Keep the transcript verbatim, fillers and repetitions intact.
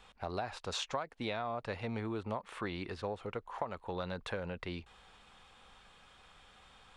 Alas, to strike the hour to him who is not free is also to chronicle an eternity.